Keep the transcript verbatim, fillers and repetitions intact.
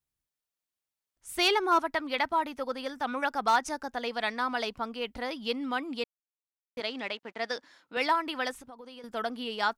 சேலம் மாவட்டம் எடப்பாடி தொகுதியில் தமிழக பாஜக தலைவர் அண்ணாமலை பங்கேற்ற என் மண் என் திரை நடைபெற்றது. வெள்ளாண்டி வலசு பகுதியில் தொடங்கிய யாத்திரை